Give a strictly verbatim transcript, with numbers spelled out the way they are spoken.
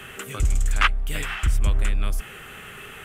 Fucking kite, yeah, smoking no.